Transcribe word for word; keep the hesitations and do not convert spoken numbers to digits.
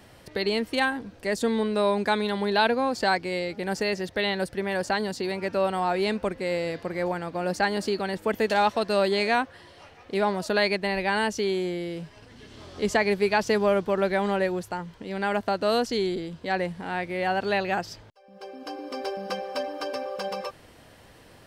Experiencia, que es un mundo, un camino muy largo, o sea que, que no se desesperen en los primeros años si ven que todo no va bien, porque, porque bueno, con los años y con esfuerzo y trabajo todo llega y vamos, solo hay que tener ganas y, y sacrificarse por, por lo que a uno le gusta. Y un abrazo a todos y, y ale, a, que, a darle el gas.